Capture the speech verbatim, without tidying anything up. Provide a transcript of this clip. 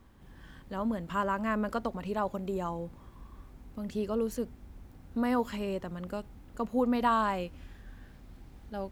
แล้วเหมือนภาระงานมันก็ตกมาที่เราคนเดียวบางทีก็รู้สึกไม่โอเคแต่มันก็ก็พูดไม่ได้แล้ว